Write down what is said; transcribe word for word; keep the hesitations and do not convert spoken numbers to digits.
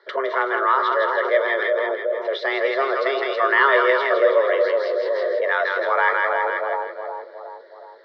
twenty-five man roster, if they're giving him, if they're saying he's on the team, for now he is for legal reasons, you know, from what I know.